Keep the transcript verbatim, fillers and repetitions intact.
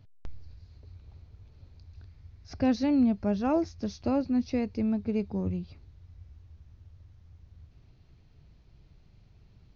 скажи мне пожалуйста что означает имя григорий